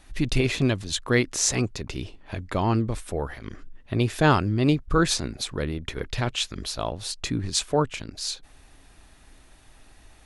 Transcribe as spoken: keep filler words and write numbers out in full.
reputation of his great sanctity had gone before him, and he found many persons ready to attach themselves to his fortunes.